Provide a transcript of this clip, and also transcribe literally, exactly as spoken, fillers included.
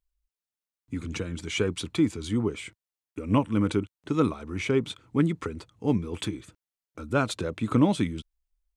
You can change the shapes of teeth as you wish. You're not limited to the library shapes when you print or mill teeth. At that step, you can also use